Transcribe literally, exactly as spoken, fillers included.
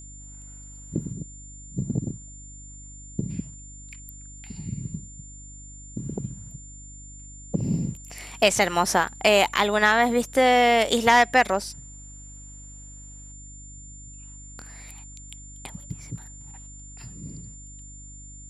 Es hermosa. Eh, ¿alguna vez viste Isla de Perros? Es buenísima.